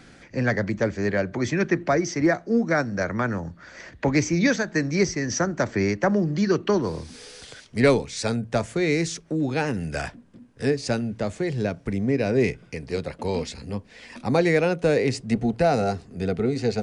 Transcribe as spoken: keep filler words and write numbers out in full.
en la capital federal, porque si no este país sería Uganda, hermano. Porque si Dios atendiese en Santa Fe, estamos hundidos todos. Mirá vos, Santa Fe es Uganda. ¿eh? Santa Fe es la primera D, entre otras cosas, ¿no? Amalia Granata es diputada de la provincia de Santa Fe.